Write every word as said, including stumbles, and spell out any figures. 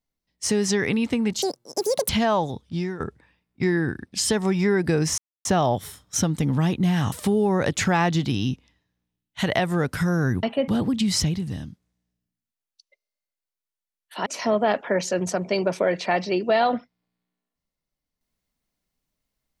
So is there anything that you, if you could tell your your several year ago self something right now before a tragedy had ever occurred, I could, what would you say to them? If I tell that person something before a tragedy, well,